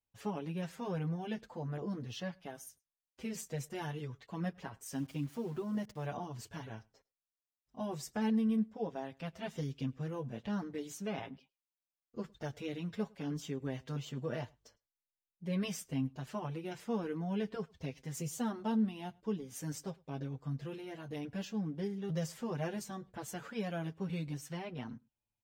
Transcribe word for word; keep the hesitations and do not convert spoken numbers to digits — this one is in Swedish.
Farliga föremålet kommer att undersökas. Tills dess det är gjort kommer platsen kring fordonet vara avspärrat. Avspärrningen påverkar trafiken på Robert Anbys väg. Uppdatering klockan tjugoett och tjugoett. Det misstänkta farliga föremålet upptäcktes i samband med att polisen stoppade och kontrollerade en personbil och dess förare samt passagerare på Hyggesvägen.